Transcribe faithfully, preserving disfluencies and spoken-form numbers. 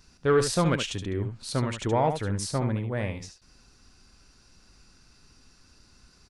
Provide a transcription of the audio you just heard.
There was so much to do, so much to alter in so many ways.